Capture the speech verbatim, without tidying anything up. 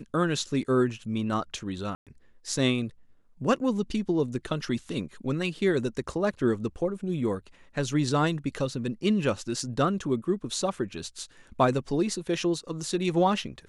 earnestly urged me not to resign, saying, "What will the people of the country think when they hear that the collector of the Port of New York has resigned because of an injustice done to a group of suffragists by the police officials of the city of Washington?"